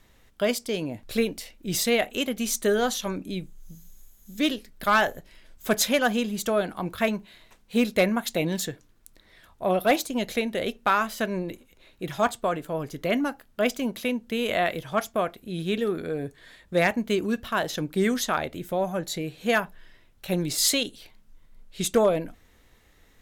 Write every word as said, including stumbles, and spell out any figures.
Ristinge Klint især et af de steder, som i vild grad fortæller hele historien omkring hele Danmarks dannelse. Og Ristinge Klint er ikke bare sådan et hotspot i forhold til Danmark. Ristinge Klint, det er et hotspot i hele øh, verden. Det er udpeget som geosite i forhold til, her kan vi se historien